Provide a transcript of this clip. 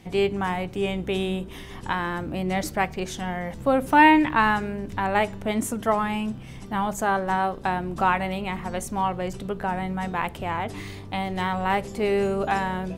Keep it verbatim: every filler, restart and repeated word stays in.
I did my D N B um, in nurse practitioner. For fun, um, I like pencil drawing, and also I love um, gardening. I have a small vegetable garden in my backyard, and I like to um,